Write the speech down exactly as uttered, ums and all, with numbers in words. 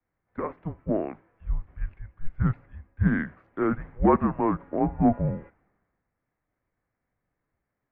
Custom one use built-in presets in text, adding watermark on logo.